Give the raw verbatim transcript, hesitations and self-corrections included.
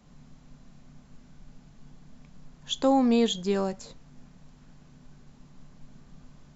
что умеешь делать